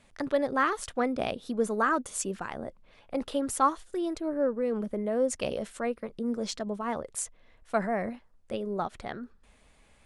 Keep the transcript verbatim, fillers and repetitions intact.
And when at last one day he was allowed to see Violet, and came softly into her room with a nosegay of fragrant English double violets, for her, they loved him.